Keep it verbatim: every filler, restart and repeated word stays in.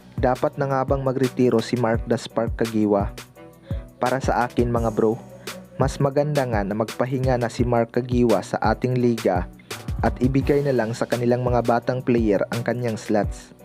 Dapat na nga bang magretiro si Mark the Spark Kagiwa? Para sa akin mga bro, mas maganda nga na magpahinga na si Mark Kagiwa sa ating liga at ibigay na lang sa kanilang mga batang player ang kanyang slots.